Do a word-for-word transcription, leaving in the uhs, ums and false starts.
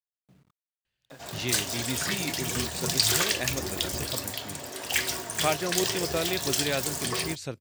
ये BBC Urdu service में अहमद रजा से खबरें सुनिए। खारजा उमूर के मुतालिक वज़ीर आज़म के मुशीर सर